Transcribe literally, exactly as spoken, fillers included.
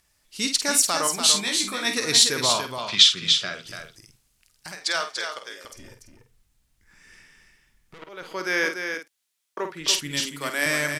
هیچ کس فراموش نمی‌کنه که اشتباه پیش بینی کردی. عجب جوابیه. به قول خودت رو پیش بینی می‌کنه